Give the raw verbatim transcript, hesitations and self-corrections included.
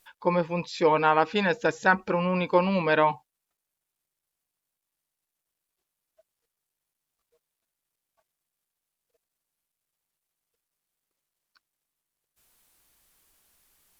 Come funziona? Alla fine sta sempre un unico numero?